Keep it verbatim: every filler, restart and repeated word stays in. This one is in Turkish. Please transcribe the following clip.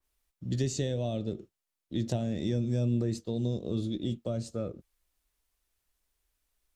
Bir de şey vardı. Bir tane yan- yanında işte onu Özgür ilk başta